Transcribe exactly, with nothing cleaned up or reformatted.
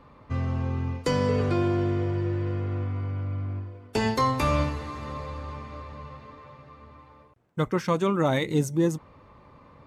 doctor Sajal Roy SBS